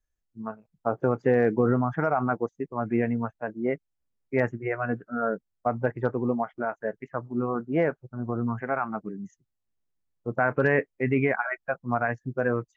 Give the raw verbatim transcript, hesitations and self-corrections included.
মানে ফার্স্টে হচ্ছে গরুর মাংসটা রান্না করছি তোমার বিরিয়ানি মশলা দিয়ে, পেঁয়াজ দিয়ে, মানে আহ, বাদ বাকি যতগুলো মশলা আছে আর কি সবগুলো দিয়ে প্রথমে গরুর মাংসটা রান্না করে নিছি। তো তারপরে এদিকে আরেকটা তোমার রাইস কুকারে হচ্ছে